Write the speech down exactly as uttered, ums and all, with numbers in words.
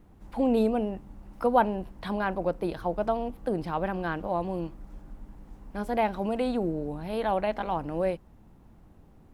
พรุ่งนี้มันก็วันทำงานปกติเขาก็ต้องตื่นเช้าไปทำงานเพราะว่ามึงนักแสดงเขาไม่ได้อยู่ให้เราได้ตลอดนะเว้ย